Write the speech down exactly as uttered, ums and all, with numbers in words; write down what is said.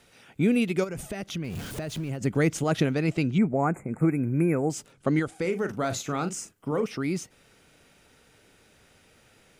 You need to go to Fetch Me. Fetch Me has a great selection of anything you want, including meals from your favorite restaurants, groceries,